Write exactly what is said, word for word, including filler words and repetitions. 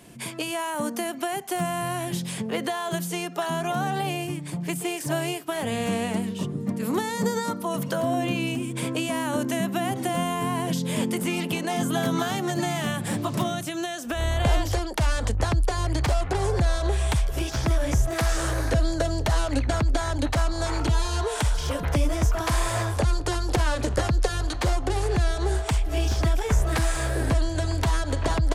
Я у тебе теж віддала всі паролі від всіх своїх мереж. Ти в мене на повторі, я у тебе теж. Ти тільки не зламай мене, бо потім не збереш. Там, там, там, там, де добре нам, вічна весна. Там, там, там, де там, там, де там нам дам, щоб ти не спав. Там, там, там, де там, там, де добре нам, вічна весна. Там, там, там, де там,